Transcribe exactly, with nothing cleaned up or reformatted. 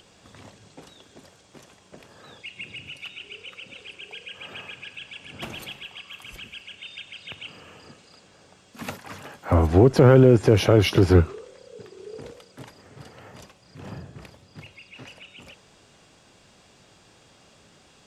Aber wo zur Hölle ist der Scheißschlüssel?